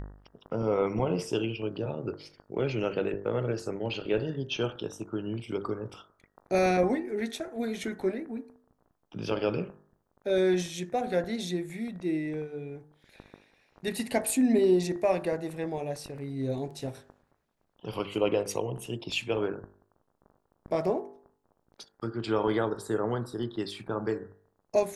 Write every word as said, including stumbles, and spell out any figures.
Euh, moi, les séries que je regarde, ouais, je l'ai regardé pas mal récemment. J'ai regardé Reacher, qui est assez connu, tu dois connaître. Euh, oui, Richard, oui, je le connais, oui. T'as déjà regardé? Euh, j'ai pas regardé, j'ai vu des, euh, des petites capsules, mais j'ai pas regardé vraiment la série euh, entière. Il faudrait que tu la regardes, c'est vraiment une série qui est super belle. Pardon? Il faudrait que tu la regardes, c'est vraiment une série qui est super belle.